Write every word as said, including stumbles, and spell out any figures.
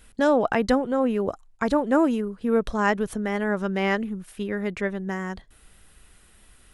"No, I don't know you. I don't know you," he replied with the manner of a man whom fear had driven mad.